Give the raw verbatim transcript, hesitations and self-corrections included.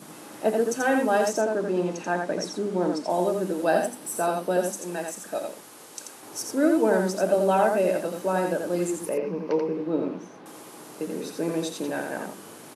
At the time, livestock were being attacked by screwworms all over the west, southwest, and Mexico. Screwworms are the larvae of a fly that lays its egg in open wounds. If you're squeamish, tune out now.